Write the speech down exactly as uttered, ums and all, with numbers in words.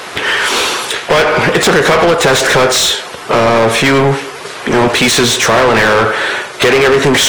But it took a couple of test cuts, a few, you know, pieces, trial and error, getting everything